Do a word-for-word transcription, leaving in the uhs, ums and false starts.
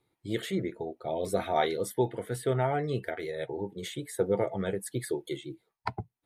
Jiří Vykoukal zahájil svou profesionální kariéru v nižších severoamerických soutěžích.